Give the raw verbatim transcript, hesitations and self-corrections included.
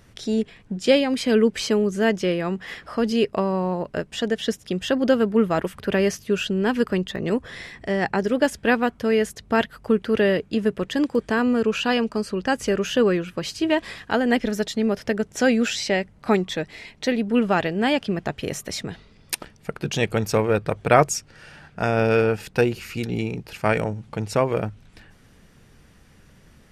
dzieją się lub się zadzieją. Chodzi o przede wszystkim przebudowę bulwarów, która jest już na wykończeniu, a druga sprawa to jest Park Kultury i Wypoczynku. Tam ruszają konsultacje, ruszyły już właściwie, ale najpierw zaczniemy od tego, co już się kończy, czyli bulwary. Na jakim etapie jesteśmy? Faktycznie końcowy etap prac. W tej chwili trwają końcowe